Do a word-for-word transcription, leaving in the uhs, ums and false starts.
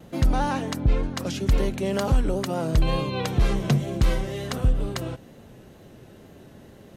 Cause you've taken all over me.